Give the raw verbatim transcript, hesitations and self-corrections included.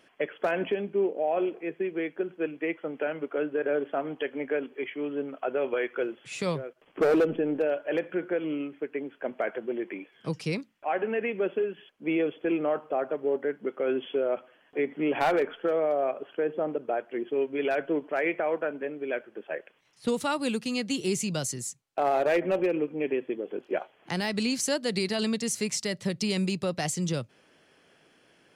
Expansion to all A C vehicles will take some time because there are some technical issues in other vehicles. Sure. There are problems in the electrical fittings compatibility. Okay. Ordinary buses, we have still not thought about it because uh, it will have extra stress on the battery. So we'll have to try it out and then we'll have to decide. So far, we're looking at the A C buses. Uh, right now, we are looking at A C buses, yeah. And I believe, sir, the data limit is fixed at thirty megabytes per passenger.